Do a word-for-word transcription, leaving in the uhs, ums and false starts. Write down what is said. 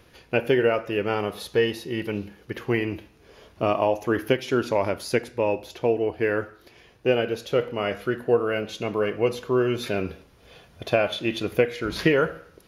And I figured out the amount of space even between uh, all three fixtures, so I'll have six bulbs total here. Then I just took my three quarter inch number eight wood screws and attached each of the fixtures here.